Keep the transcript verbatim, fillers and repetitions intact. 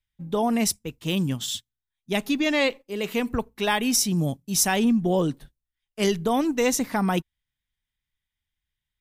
dones pequeños. Y aquí viene el ejemplo clarísimo, Usain Bolt, el don de ese jamaiquino